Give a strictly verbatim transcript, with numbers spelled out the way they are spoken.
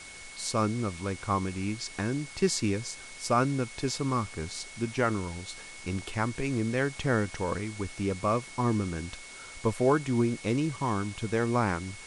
son of Lycomedes, and Tisias, son of Tisimachus, the generals, encamping in their territory with the above armament, before doing any harm to their land,